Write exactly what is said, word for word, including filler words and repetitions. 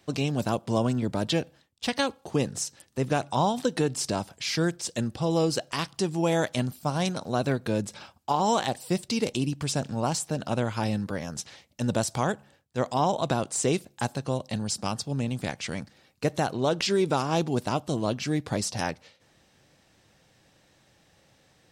game without blowing your budget? Check out Quince. They've got all the good stuff, shirts and polos, activewear, and fine leather goods, all at fifty to eighty percent less than other high-end brands. And the best part? They're all about safe, ethical, and responsible manufacturing. Get that luxury vibe without the luxury price tag.